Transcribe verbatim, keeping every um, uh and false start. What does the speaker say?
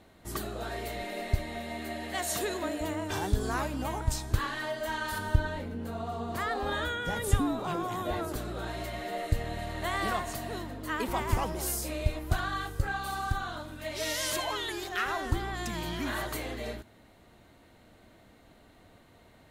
That's who I am. I lie not. I lie not. I lie That's who I am. That's who I am. That's you know, who I if I promise, if I promise, surely I will deliver.